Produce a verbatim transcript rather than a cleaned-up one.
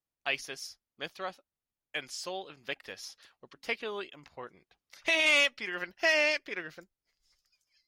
Isis, Mithra, and Sol Invictus were particularly important. Hey, Peter Griffin! Hey, Peter Griffin!